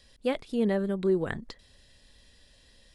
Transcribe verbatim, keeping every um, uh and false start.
Yet he inevitably went.